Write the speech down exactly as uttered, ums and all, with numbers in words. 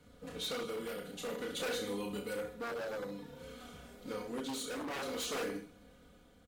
It shows that we got to control penetration a little bit better. But um, no, we're just everybody's on the straight.